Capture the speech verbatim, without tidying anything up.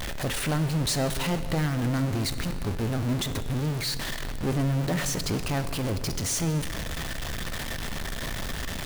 had flung himself head down among these people belonging to the police with an audacity calculated to save